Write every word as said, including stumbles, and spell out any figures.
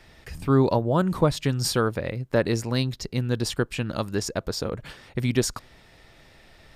through a one-question survey that is linked in the description of this episode. If you just